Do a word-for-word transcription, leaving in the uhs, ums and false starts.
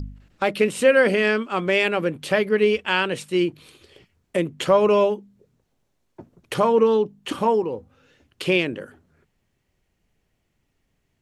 I consider him a man of integrity, honesty, and total, total, total candor.